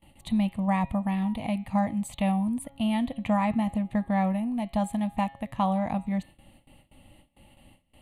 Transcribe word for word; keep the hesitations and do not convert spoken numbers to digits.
to make wraparound egg carton stones, and a dry method for grouting that doesn't affect the color of your